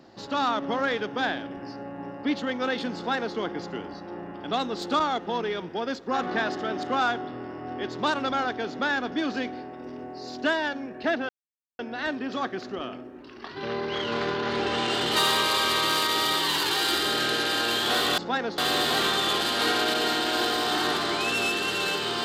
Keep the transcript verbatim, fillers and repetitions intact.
Star Parade of Bands, featuring the nation's finest orchestras. And on the star podium for this broadcast transcribed, it's modern America's man of music, Stan Kenton and his orchestra. Finest.